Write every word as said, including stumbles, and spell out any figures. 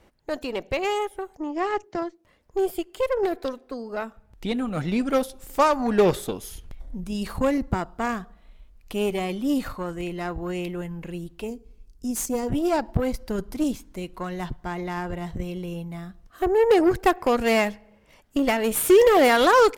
No tiene perros, ni gatos, ni siquiera una tortuga. Tiene unos libros fabulosos, dijo el papá, que era el hijo del abuelo Enrique, y se había puesto triste con las palabras de Elena. A mí me gusta correr, y la vecina de al lado